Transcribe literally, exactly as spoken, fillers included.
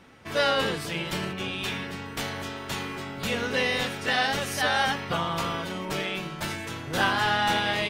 those in need. You lift us up on wings like